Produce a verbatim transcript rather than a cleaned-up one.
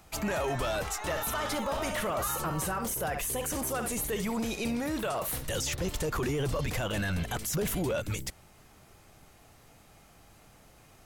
Erobert. Der zweite Bobbycross am Samstag, sechsundzwanzigsten Juni in Mühldorf. Das spektakuläre Bobbycar-Rennen ab zwölf Uhr mit